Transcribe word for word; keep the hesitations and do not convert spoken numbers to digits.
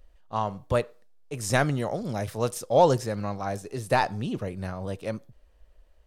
Um, but examine your own life. Let's all examine our lives. Is that me right now? Like, am